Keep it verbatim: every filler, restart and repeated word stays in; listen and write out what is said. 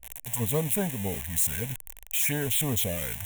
It was unthinkable, he said. Sheer suicide.